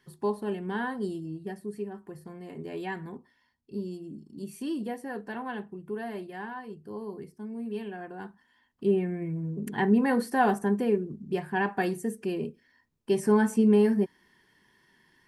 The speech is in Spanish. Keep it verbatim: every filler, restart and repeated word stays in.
su esposo alemán y ya sus hijas pues son de, de allá, ¿no? Y, y sí, ya se adaptaron a la cultura de allá y todo, están muy bien, la verdad. Em, a mí me gusta bastante viajar a países que, que son así medios